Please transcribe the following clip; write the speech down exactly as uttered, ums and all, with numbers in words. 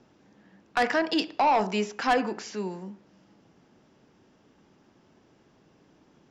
I can't eat all of this Kalguksu.